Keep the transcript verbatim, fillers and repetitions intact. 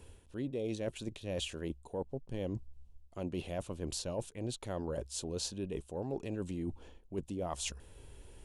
Three days after the catastrophe, Corporal Pym, on behalf of himself and his comrades, solicited a formal interview with the officer.